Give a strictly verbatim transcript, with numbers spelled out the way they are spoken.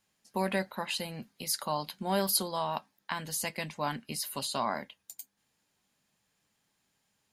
The border crossing is called Moyle Sula and the second one is Fossard.